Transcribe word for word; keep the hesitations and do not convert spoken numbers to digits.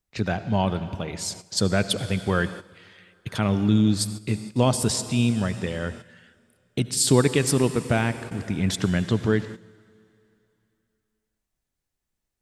to that modern place. So that's, I think, where it, it kind of lose, it lost the steam right there. It sort of gets a little bit back with the instrumental bridge.